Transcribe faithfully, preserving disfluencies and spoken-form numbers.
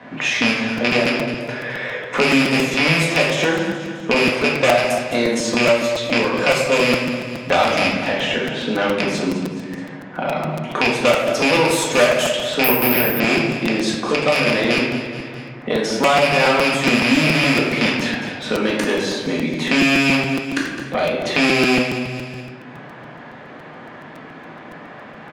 sheet again. For the diffuse texture, go ahead and click that and select your custom dodging texture. So now we get some uh, cool stuff. It's a little stretched, so what we're going to do is click on the name and slide down to U V repeat. So make this maybe two by two.